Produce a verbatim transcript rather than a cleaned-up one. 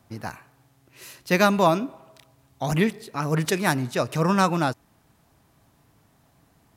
입니다. 제가 한번 어릴, 아, 어릴 적이 아니죠. 결혼하고 나서